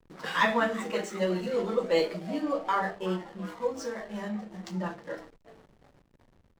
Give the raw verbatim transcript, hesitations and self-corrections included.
I wanted to get to know you a little bit. You are a composer and a conductor.